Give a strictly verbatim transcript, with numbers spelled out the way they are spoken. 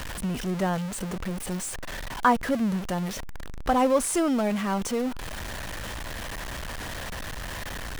"Neatly done," said the princess. "I couldn't have done it, but I will soon learn how to."